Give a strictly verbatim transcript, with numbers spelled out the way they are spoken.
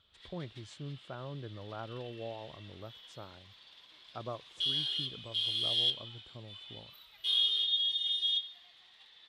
point he soon found in the lateral wall on the left side, about three feet above the level of the tunnel floor.